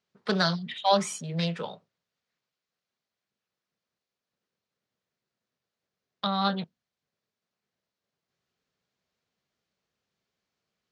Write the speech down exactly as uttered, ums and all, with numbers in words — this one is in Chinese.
不能抄袭那种。哦，你